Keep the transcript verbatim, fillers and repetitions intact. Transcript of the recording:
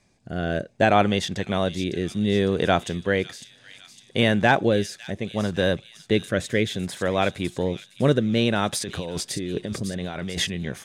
Uh, that automation technology is new. It often breaks. And that was, I think, one of the big frustrations for a lot of people. One of the main obstacles to implementing automation in your